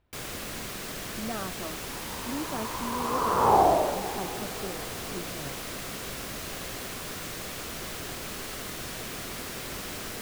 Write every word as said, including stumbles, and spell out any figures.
Naddo, ni daeth neb yn cael cyswllt i hyn.